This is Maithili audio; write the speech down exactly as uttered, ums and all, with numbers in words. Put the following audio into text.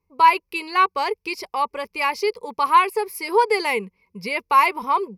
बाइक किनला पर किछु अप्रत्याशित उपहारसभ सेहो देलनि जे पाबि हम